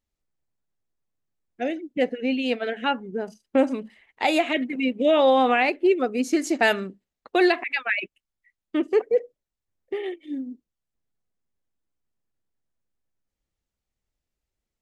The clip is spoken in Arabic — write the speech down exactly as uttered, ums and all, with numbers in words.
حبيبتي انت هتقولي لي إيه؟ ما انا حافظه. اي حد بيجوع وهو معاكي ما بيشيلش هم، كل حاجه معاكي.